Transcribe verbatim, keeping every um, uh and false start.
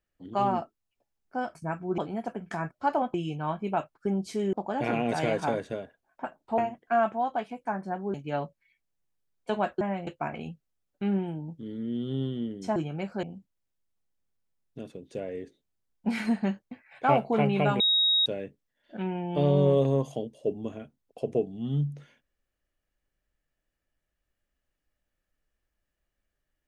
อืก็มก็สระบุรีนี่น่าจะเป็นการภาคตะวันตกเนาะที่แบบขึ้นชื่อผมก็น่าอ่าสนใจใช่อะค่ะใช่ใช่เพราะเพราะอ่าเพราะว่าไปแค่กาญจนบุรีอย่างเดียวจังหวัดแรกไม่ไปอืมอืใช่มยังไม่เคย น่าสนใจ แล้วของคุณภาคภาคมีบ้างภาคเหนือใจอืเอ่อมของผมอะฮะของผม